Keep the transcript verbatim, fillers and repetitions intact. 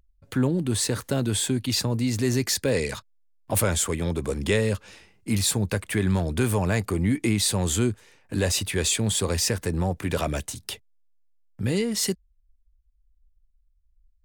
plomb de certains de ceux qui s'en disent les experts. Enfin, soyons de bonne guerre, ils sont actuellement devant l'inconnu et sans eux, la situation serait certainement plus dramatique. Mais c'est